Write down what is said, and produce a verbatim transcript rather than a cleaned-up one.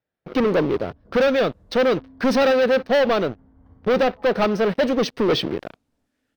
느끼는 겁니다. 그러면 저는 그 사람에 대해 더 많은 보답과 감사를 해주고 싶은 것입니다.